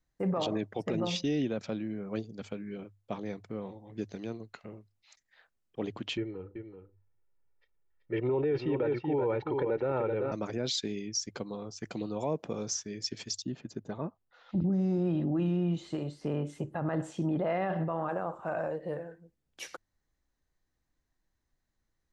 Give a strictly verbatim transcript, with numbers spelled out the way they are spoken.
C'est J'en ai bon, pour c'est bon. planifier, il a fallu, euh, oui, il a fallu euh, parler un peu en, en vietnamien, donc euh, pour les coutumes. euh. Mais je me demandais Je me aussi, bah, demandais du aussi, bah, coup, du est-ce qu'au coup, est-ce qu'au Canada, le- Un Canada, mariage, c'est c'est comme, un- c'est comme en Europe, euh, c'est c'est festif, et cetera. Oui, oui, c'est c'est c'est pas mal similaire. Bon, alors, euh, euh,